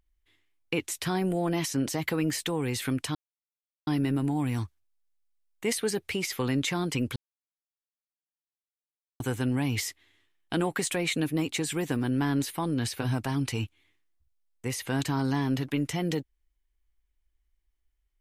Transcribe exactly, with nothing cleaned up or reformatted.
its time-worn essence echoing stories from time immemorial. This was a peaceful, enchanting place rather than race, an orchestration of nature's rhythm and man's fondness for her bounty. This fertile land had been tended